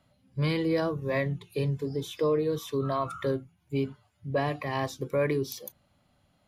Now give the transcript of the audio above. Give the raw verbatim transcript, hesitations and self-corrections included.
Melia went into the studio soon after with Bat as the producer.